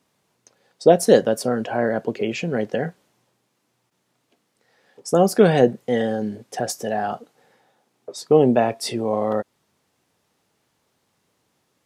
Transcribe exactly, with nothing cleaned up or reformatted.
So that's it. That's our entire application right there. So now let's go ahead and test it out. So going back to our